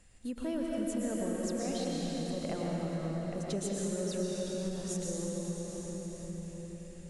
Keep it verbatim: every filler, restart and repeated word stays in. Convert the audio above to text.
You play with considerable expression, said Eleanor, as Jessica rose from the piano stool.